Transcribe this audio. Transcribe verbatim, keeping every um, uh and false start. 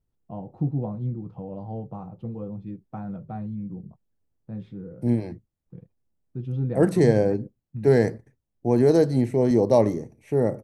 哦，酷酷往印度投，然后把中国的东西搬了搬印度嘛。但是，嗯。对，这就是两而方面。且嗯对，我觉得你说有道理，是